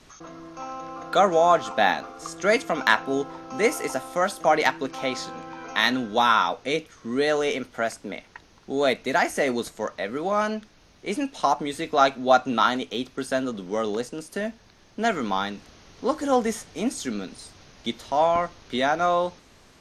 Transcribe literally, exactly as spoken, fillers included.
GarageBand. Straight from Apple, this is a first-party application, and wow, it really impressed me. Wait, did I say it was for everyone? Isn't pop music like what ninety-eight percent of the world listens to? Never mind. Look at all these instruments. Guitar, piano.